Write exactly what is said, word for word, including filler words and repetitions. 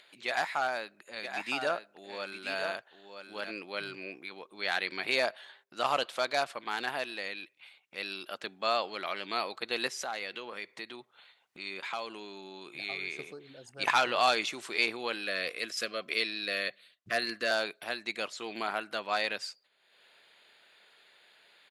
جائحة جديدة ولا ويعني ما هي ظهرت فجأة، فمعناها ال... الأطباء والعلماء وكده لسه يا دوب هيبتدوا يحاولوا يحاولوا اه يشوفوا ايه هو السبب، ايه هل ده هل دي جرثومة، هل ده فيروس.